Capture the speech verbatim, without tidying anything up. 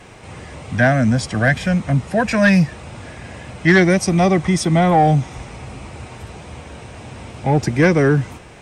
down in this direction. Unfortunately, either that's another piece of metal altogether,